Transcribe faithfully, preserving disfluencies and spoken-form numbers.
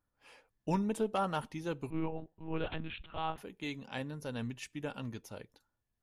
Unmittelbar nach dieser Berührung wurde eine Strafe gegen einen seiner Mitspieler angezeigt.